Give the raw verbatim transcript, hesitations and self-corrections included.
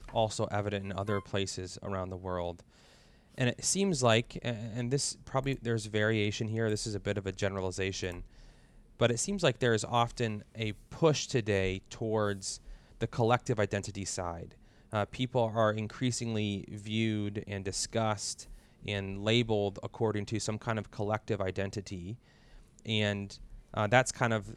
also evident in other places around the world. And it seems like, and this probably, there's variation here, this is a bit of a generalization, but it seems like there is often a push today towards the collective identity side. Uh, people are increasingly viewed and discussed and labeled according to some kind of collective identity. And uh, that's kind of